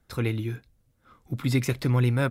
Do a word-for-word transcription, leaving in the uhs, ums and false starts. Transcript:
les lieux, ou plus exactement les meubles